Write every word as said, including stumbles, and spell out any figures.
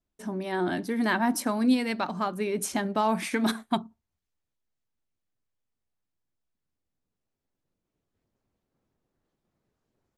层面了，就是哪怕穷你也得保护好自己的钱包，是吗？